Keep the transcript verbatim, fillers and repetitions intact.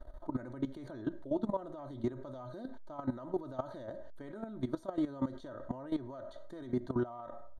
நடவடிக்கைகள் போதுமானதாக இருப்பதாக தான் நம்புவதாக பெடரல் விவசாய அமைச்சர் மொரே வர்ட் தெரிவித்துள்ளார்.